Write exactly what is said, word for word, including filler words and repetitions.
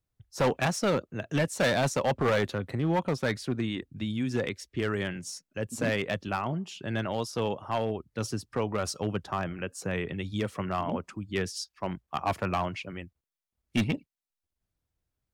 So as a, let's say as an operator, can you walk us like through the, the user experience, let's mm-hmm. say at launch, and then also how does this progress over time, let's say in a year from now mm-hmm. or two years from after launch, I mean? Mm-hmm.